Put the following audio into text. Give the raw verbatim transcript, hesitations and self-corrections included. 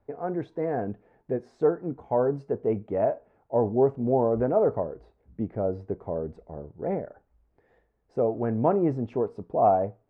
They understand that certain cards that they get are worth more than other cards because the cards are rare. So when money is in short supply,